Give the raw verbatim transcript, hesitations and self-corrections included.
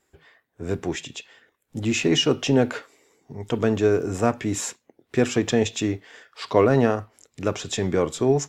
wypuścić. Dzisiejszy odcinek to będzie zapis pierwszej części szkolenia dla przedsiębiorców,